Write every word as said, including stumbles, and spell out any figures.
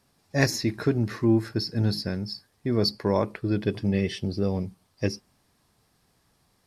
As he couldn't prove his innocence, he was brought to the detention zone as